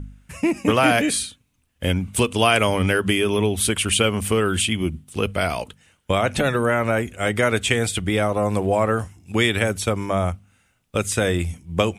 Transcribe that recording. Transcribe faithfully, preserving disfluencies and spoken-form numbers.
relax, and flip the light on, and there'd be a little six or seven footer. She would flip out. Well, I turned around. I, I got a chance to be out on the water. We had had some, uh, let's say, boat